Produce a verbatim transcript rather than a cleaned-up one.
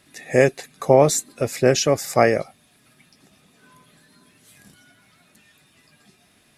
It had caused a flash of fire.